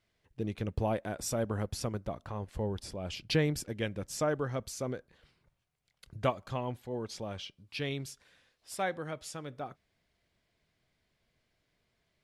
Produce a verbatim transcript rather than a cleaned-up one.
then you can apply at cyberhubsummit.com forward slash James. Again, that's cyberhubsummit.com forward slash James. cyberhubsummit.com